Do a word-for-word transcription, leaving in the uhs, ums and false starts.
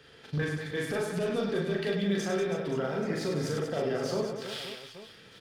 ¿Me estás dando a entender que a mí me sale natural eso de ser payaso?